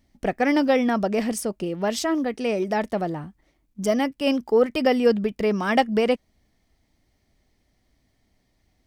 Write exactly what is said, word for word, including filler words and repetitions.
ಪ್ರಕರಣಗಳ್ನ ಬಗೆಹರ್ಸೋಕೆ ವರ್ಷಾನ್‌ಗಟ್ಲೆ ಎಳ್ದಾಡ್ತವಲ, ಜನಕ್ಕೇನ್ ಕೋರ್ಟಿಗಲ್ಯೋದ್ ಬಿಟ್ರೆ ಮಾಡಕ್ ಬೇರೆ